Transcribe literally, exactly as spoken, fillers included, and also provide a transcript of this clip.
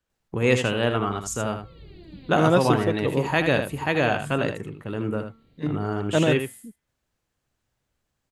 وهي شغالة مع نفسها. لا انا نفس طبعا، الفكره يعني في برضه. حاجة في حاجة خلقت الكلام ده. مم. أنا مش انا شايف.